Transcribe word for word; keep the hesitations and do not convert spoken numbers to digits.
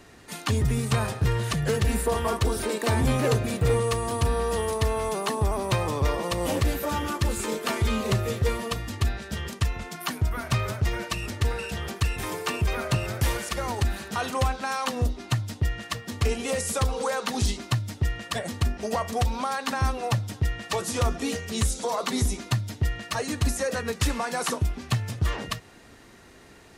Ibiza, et puis faut ma pousse les canines de bito. Et puis faut ma pousse les canines de bito. Let's go. Allo anangu, Elie somewhere bougie. Wapo manangu, but your beat is for busy. Are you busy than the gym and your son?